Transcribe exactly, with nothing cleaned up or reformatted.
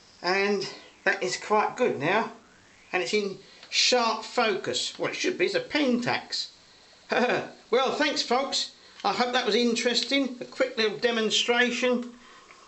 and that is quite good now, and it's in sharp focus. Well, it should be, it's a Pentax. Well, thanks folks, I hope that was interesting, a quick little demonstration